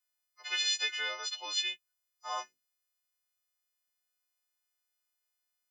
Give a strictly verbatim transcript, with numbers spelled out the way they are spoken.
Pourquoi j'hésitais avec le reste aussi, hein?